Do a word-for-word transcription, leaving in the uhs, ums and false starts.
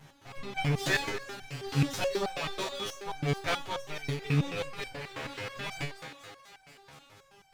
vencer y salva a todos los campos del mundo entero.